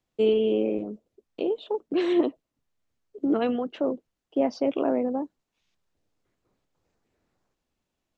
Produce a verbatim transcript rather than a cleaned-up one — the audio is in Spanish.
Eh, eso, no hay mucho que hacer, la verdad.